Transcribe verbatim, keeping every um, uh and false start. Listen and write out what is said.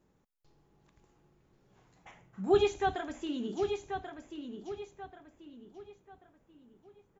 Будешь, Петр Васильевич? Будешь, Петр Васильевич? Будешь, Петр Васильевич? Будешь, Петр Васильевич? Будешь, Петр Васильевич?